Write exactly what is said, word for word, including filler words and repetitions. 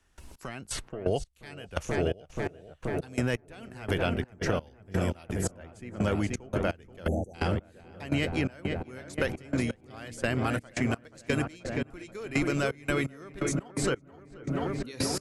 France four, Canada four. I mean, they don't have it under control in the United States, even though we talk about it going down. And yet, you know, we're expecting the I S M manufacturing numbers going to be pretty good, even though, you know, in Europe it's not so good. Yes,